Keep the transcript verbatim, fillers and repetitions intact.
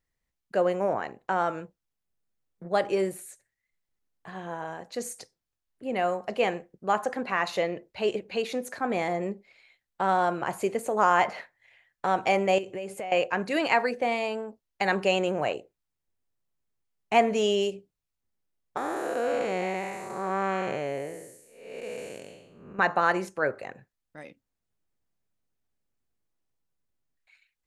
going on? Um, what is uh, just, you know, again, lots of compassion. Pa- patients come in. Um, I see this a lot. Um, and they, they say, I'm doing everything and I'm gaining weight. And the, uh, my body's broken. Right.